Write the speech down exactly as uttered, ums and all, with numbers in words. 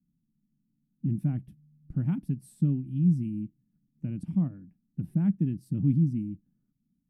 In fact, perhaps it's so easy that it's hard. The fact that it's so easy